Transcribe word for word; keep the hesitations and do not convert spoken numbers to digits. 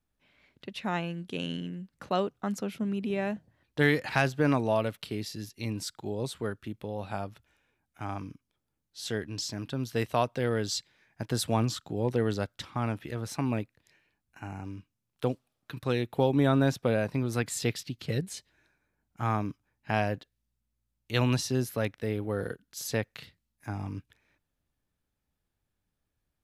to try and gain clout on social media. There has been a lot of cases in schools where people have um, certain symptoms. They thought there was, at this one school, there was a ton of, it was something like, um, don't completely quote me on this, but I think it was like sixty kids um, had illnesses, like they were sick. Um,